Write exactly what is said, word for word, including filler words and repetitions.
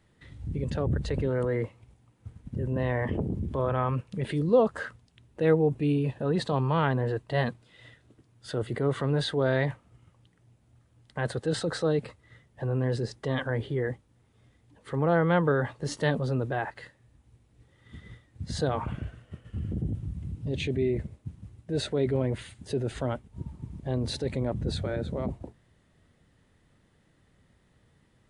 You can tell particularly in there. But um, if you look, there will be, at least on mine, there's a dent. So if you go from this way, that's what this looks like. And then there's this dent right here. From what I remember, this dent was in the back. So it should be this way going f to the front and sticking up this way as well.